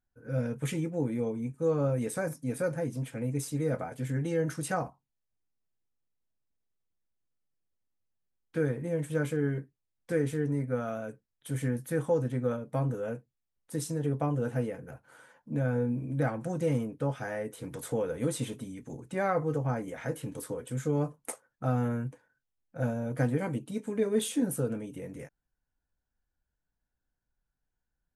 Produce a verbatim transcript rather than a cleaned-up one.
呃，不是一部，有一个也算也算它已经成了一个系列吧，就是《利刃出鞘》。对，《利刃出鞘》是，对，是那个就是最后的这个邦德，最新的这个邦德他演的。那两部电影都还挺不错的，尤其是第一部，第二部的话也还挺不错，就是说，嗯呃，感觉上比第一部略微逊色那么一点点。